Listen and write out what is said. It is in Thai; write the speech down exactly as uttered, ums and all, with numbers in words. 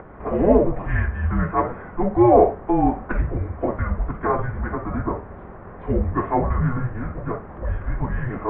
โอ้ทีดีเลยครับแล้วก็เออผมขอเจอผู้จัดการดีไหมครับจะได้แบบชมกับเขาเลยอะไรอย่างเงี้ยอยากคุยด้วยตัวเองครับ